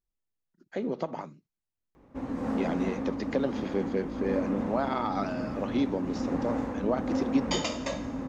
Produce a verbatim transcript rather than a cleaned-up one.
ايوه طبعا. يعني انت بتتكلم في في في, في انواع رهيبه من السرطان، انواع كتير جدا.